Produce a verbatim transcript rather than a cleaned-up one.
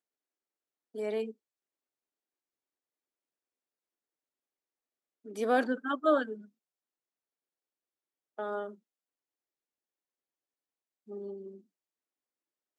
يا ريت. دي برضه صعبة والّا؟ آه. إمم.